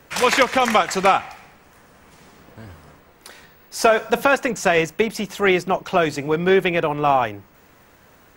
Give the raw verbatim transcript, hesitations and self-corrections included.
What's your comeback to that? So, the first thing to say is B B C Three is not closing, we're moving it online.